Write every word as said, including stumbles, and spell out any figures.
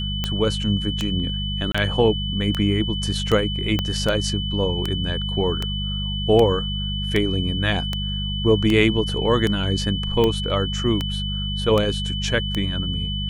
to Western Virginia, and I hope may be able to strike a decisive blow in that quarter. Or, failing in that, we'll be able to organize and post our troops so as to check the enemy